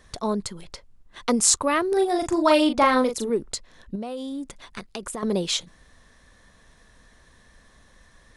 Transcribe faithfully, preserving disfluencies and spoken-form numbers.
onto it, and scrambling a little way down its route, made an examination.